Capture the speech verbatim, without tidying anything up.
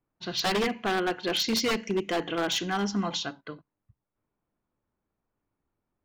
necessària per a l'exercici d'activitats relacionades amb el sector.